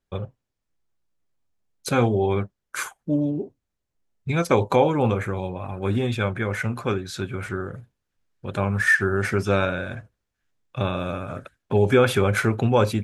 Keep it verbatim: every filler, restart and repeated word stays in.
呃，在我初，应该在我高中的时候吧，我印象比较深刻的一次就是，我当时是在，呃，我比较喜欢吃宫保鸡